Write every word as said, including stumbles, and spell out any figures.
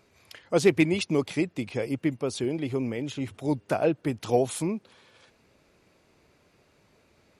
Also ich bin nicht nur Kritiker, ich bin persönlich und menschlich brutal betroffen.